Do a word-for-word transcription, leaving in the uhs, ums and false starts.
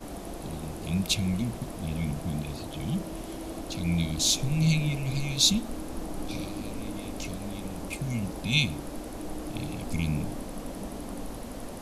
어, 영창도 나중에 보인다 했었죠. 장래가 성행위를 하여시 바르게 경의를 표할 때 에, 그런